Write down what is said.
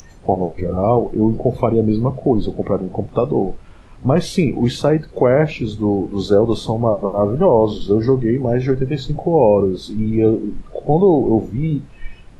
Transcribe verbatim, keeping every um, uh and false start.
de forma geral, eu faria a mesma coisa, eu compraria um computador. Mas sim, os side quests do, do Zelda são maravilhosos. Eu joguei mais de oitenta e cinco horas e eu, quando eu vi